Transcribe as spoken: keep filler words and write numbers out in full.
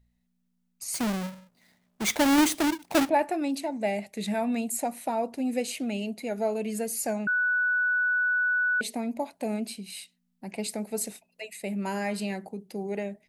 Sim, os caminhos estão completamente abertos, realmente só falta o investimento e a valorização. Estão importantes. A questão que você falou da enfermagem, a cultura.